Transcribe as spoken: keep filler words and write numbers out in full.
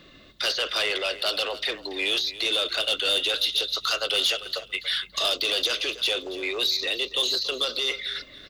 Pasapaya Tandaro Pebguius, Dilla Canada, Jarchi Canada Jacobi, Dilla Jarchu Jaguius, and it was somebody